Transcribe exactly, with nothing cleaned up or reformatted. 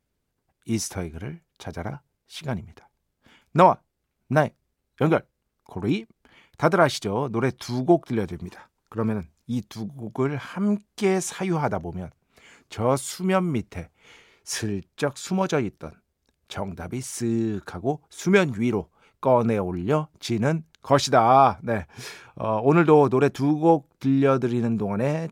이스터 에그를 찾아라 시간입니다. 너와 나의 연결 고리. 다들 아시죠? 노래 두 곡 들려드립니다. 그러면 이 두 곡을 함께 사유하다 보면 저 수면 밑에 슬쩍 숨어져 있던 정답이 쓱 하고 수면 위로 꺼내 올려지는 것이다. 네, 어, 오늘도 노래 두 곡 들려드리는 동안에